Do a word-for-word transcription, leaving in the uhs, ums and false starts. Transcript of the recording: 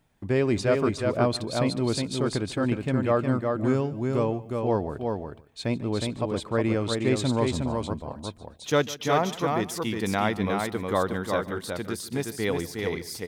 Bailey's effort to oust Saint Louis Circuit Attorney Kim Gardner will go forward. Saint Louis Public Radio's Jason Rosenbaum reports. Judge John Trubitsky denied most of Gardner's efforts to dismiss Bailey's case.